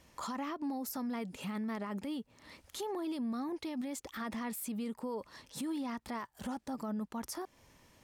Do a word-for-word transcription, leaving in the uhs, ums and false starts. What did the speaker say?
खराब मौसमलाई ध्यानमा राख्दै के मैले माउन्ट एभरेस्ट आधार शिविरको यो यात्रा रद्द गर्नुपर्छ?